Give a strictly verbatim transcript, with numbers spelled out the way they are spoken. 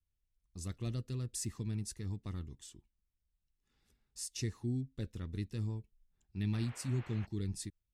zakladatele psychomenického paradoxu. Z Čechů Petra Britého, nemajícího konkurenci